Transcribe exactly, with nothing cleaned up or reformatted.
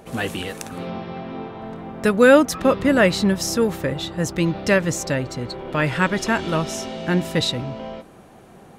may be it. The world's population of sawfish has been devastated by habitat loss and fishing.